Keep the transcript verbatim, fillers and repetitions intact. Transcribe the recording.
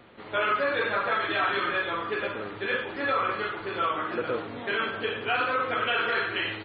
كانوا كده انت هتعمل ايه عليه ولا لو كده تلف كده ولا تلف كده ولا كده كده لا تركب الناس جايه